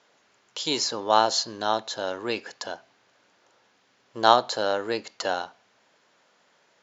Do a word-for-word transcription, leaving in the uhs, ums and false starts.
Keith was not a rector. Not a rector.